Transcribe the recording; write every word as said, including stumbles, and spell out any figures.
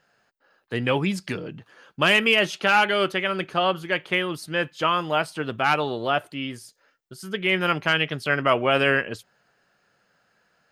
They know he's good. Miami at Chicago, taking on the Cubs. We got Caleb Smith, John Lester, the battle of lefties. This is the game that I'm kind of concerned about whether it's